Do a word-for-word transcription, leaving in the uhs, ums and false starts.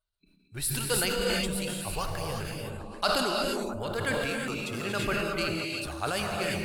విస్తృత నైపుణ్యం చూసి అవాక్కయ్యాడు. అతను మొదట టీంలో చేరినప్పటి నుండి చాలా ఎదిగాడు.